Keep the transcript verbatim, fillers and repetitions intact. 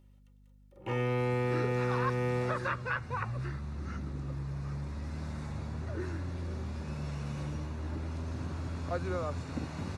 Hadi be bak.